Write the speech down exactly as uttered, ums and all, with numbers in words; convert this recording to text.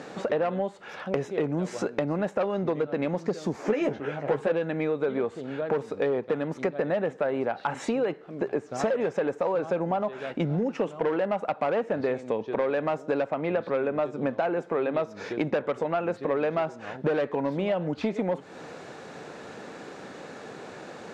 Éramos en un, en un estado en donde teníamos que sufrir por ser enemigos de Dios. Por, eh, tenemos que tener esta ira. Así de, de serio es el estado del ser humano, y muchos problemas aparecen de esto. Problemas de la familia, problemas mentales, problemas interpersonales, problemas de la economía, muchísimos.